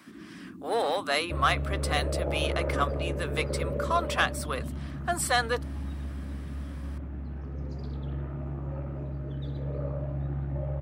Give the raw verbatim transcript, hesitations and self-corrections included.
Or they might pretend to be a company the victim contracts with and send the